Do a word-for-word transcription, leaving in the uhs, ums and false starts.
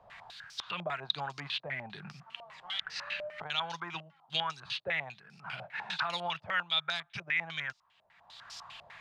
somebody's going to be standing. Friend, I want to be the one that's standing. I don't want to turn my back to the enemy.